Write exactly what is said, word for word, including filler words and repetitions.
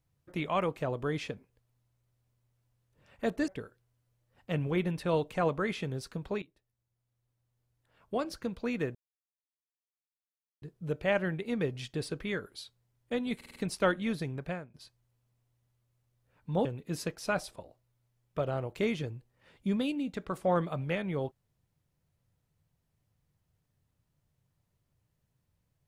the auto calibration at this time and wait until calibration is complete. Once completed, the patterned image disappears, and you can start using the pens. Motion is successful, but on occasion, you may need to perform a manual